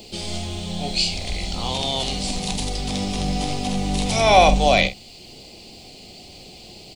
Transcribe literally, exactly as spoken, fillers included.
Okay, um... oh boy.